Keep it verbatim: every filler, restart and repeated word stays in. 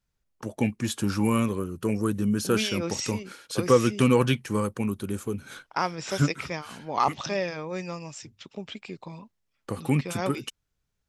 pour qu'on puisse te joindre, euh, t'envoyer des messages, c'est Oui, important. aussi, C'est pas avec ton aussi. ordi que tu vas répondre au téléphone. Ah, mais ça, c'est clair, hein. Bon, après, euh, oui, non, non, c'est plus compliqué, quoi, hein. Par Donc, contre, euh, tu ah peux, oui.